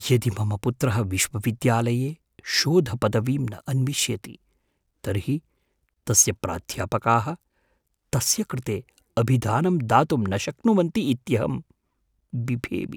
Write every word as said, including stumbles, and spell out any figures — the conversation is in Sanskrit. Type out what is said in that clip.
यदि मम पुत्रः विश्वविद्यालये शोधपदवीं न अन्विष्यति तर्हि तस्य प्राध्यापकाः तस्य कृते अभिधानं दातुं न शक्नुवन्ति इत्यहं बिभेमि।